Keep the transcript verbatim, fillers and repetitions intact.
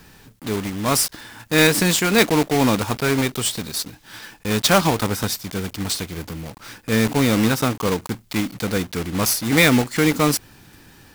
ております。えー、先週はね、このコーナーで旗夢としてですね、えー、チャーハンを食べさせていただきましたけれども、えー、今夜は皆さんから送っていただいております。夢や目標に関する